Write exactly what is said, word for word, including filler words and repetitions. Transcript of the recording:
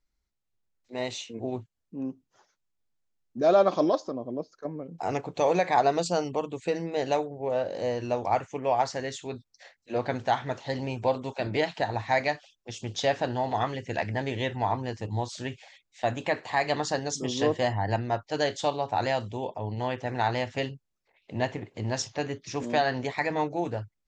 ماشي قول. مم. لا لا انا خلصت انا خلصت كمل. انا كنت اقول لك على مثلا برضو فيلم، لو آه، لو عارفه اللي هو عسل اسود، اللي هو كان بتاع احمد حلمي، برضو كان بيحكي على حاجه مش متشافه، ان هو معامله الاجنبي غير معامله المصري. فدي كانت حاجه مثلا الناس مش بالظبط. شايفاها، لما ابتدى يتسلط عليها الضوء او ان هو يتعمل عليها فيلم، الناس الناس ابتدت تشوف مم. فعلا دي حاجه موجوده.